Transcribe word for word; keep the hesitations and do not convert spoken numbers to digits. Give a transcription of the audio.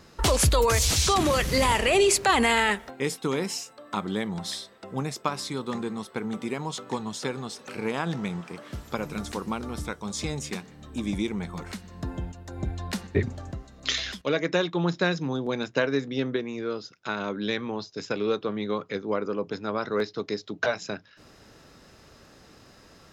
Apple Store como La Red Hispana. Esto es Hablemos, un espacio donde nos permitiremos conocernos realmente para transformar nuestra conciencia y vivir mejor. Sí. Hola, ¿qué tal? ¿Cómo estás? Muy buenas tardes, bienvenidos a Hablemos. Te saluda tu amigo Eduardo López Navarro, esto que es tu casa.